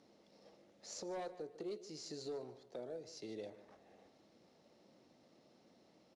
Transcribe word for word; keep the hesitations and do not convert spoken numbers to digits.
Сваты, третий сезон, вторая серия.